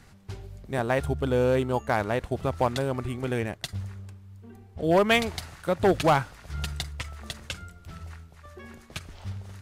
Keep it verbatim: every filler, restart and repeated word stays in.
เนี่ยไล่ทุบไปเลยมีโอกาสไล่ทุบสปอนเนอร์มันทิ้งไปเลยเนี่ยโอ้ยแม่งกระตุกว่ะ